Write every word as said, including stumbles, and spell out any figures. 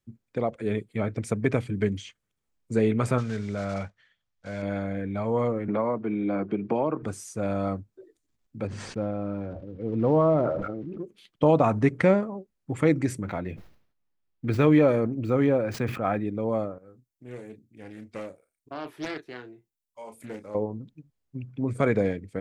تلعب يعني يعني انت مثبتها في البنش، زي مثلا ال- آه، اللي هو اللي هو بال- بالبار بس آه، بس آه، اللي هو آه، تقعد على الدكة وفايد جسمك عليها بزاوية بزاوية صفر عادي، اللي هو يعني انت اه فلات يعني. اه فلات او منفردة يعني.